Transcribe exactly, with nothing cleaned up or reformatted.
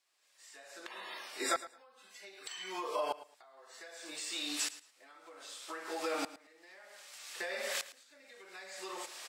sesame is I'm going to take a few of our sesame seeds and I'm going to sprinkle them in there. Okay? Just going to give a nice little